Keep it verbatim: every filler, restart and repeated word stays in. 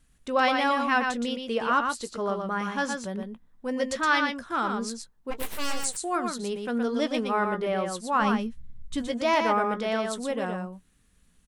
Do I know how to meet the obstacle of my husband when the time comes which transforms me from the living Armadale's wife to the dead Armadale's widow?